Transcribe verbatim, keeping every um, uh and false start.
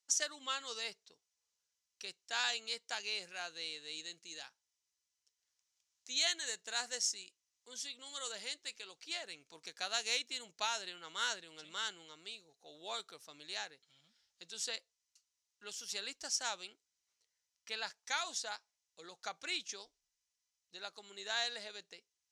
ser humano de esto que está en esta guerra de, de identidad tiene detrás de sí un sinnúmero de gente que lo quieren, porque cada gay tiene un padre, una madre, un sí. hermano, un amigo, coworker, familiares. Uh-huh. Entonces, los socialistas saben que las causas o los caprichos de la comunidad L G B T